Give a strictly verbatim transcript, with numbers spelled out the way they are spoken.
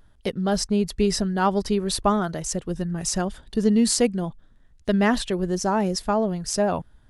It must needs be some novelty respond, I said within myself, to the new signal. The master with his eye is following so.